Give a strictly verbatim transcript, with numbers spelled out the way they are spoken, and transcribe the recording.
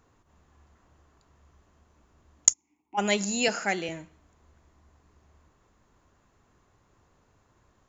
понаехали